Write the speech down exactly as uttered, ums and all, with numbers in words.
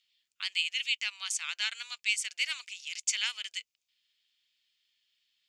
அந்த எதிர் வீட்டு அம்மா சாதாரணமா பேசுறதே நமக்கு எரிச்சலா வருது.